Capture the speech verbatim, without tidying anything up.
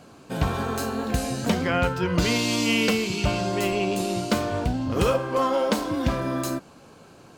Got to meet me up on